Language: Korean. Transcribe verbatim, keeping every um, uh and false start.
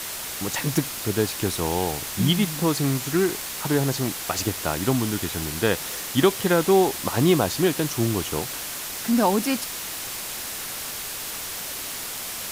뭐 잔뜩 배달시켜서 이 리터 생수를 하루에 하나씩 마시겠다 이런 분들 계셨는데 이렇게라도 많이 마시면 일단 좋은 거죠. 근데 어제